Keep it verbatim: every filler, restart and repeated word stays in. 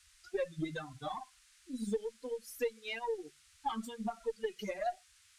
Tu es habillé dans le temps. Zoto, Seigneur, quand tu ne vas pas le cœur,